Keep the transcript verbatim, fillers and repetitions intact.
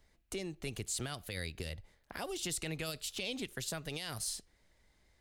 Didn't think it smelled very good. I was just going to go exchange it for something else.